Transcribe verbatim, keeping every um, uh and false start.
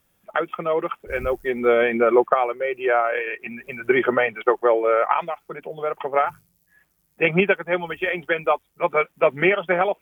uitgenodigd. En ook in de, in de lokale media, in, in de drie gemeentes ook wel uh, aandacht voor dit onderwerp gevraagd. Ik denk niet dat ik het helemaal met je eens ben dat, dat, er, dat meer dan de helft